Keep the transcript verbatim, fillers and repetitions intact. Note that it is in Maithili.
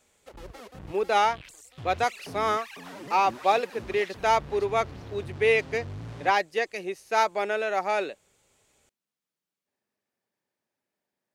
मुदा बदख्शां आ बल्ख दृढ़तापूर्वक उजबेक राज्यक हिस्सा बनल रहल।